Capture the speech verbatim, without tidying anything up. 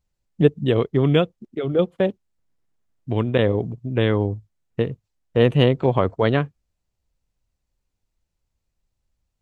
biết nhiều, yêu nước, yêu nước phết. Bốn đều, bốn đều. Thế thế thế câu hỏi của anh nhá.